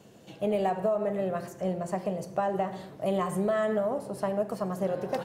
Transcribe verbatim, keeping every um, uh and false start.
en el abdomen, el, mas el masaje en la espalda, en las manos, o sea, no hay cosa más erótica.